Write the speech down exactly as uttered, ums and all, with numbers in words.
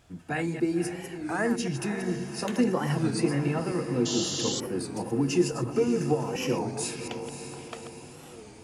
babies, and she's doing something that I haven't seen any other local photographers offer, which is a boudoir shot.